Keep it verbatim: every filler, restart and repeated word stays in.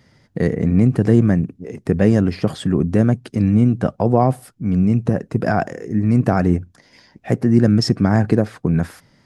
آه، ان انت دايما تبين للشخص اللي قدامك ان انت اضعف من ان انت تبقى ان انت عليه. الحته دي لمست معايا كده، في كنا في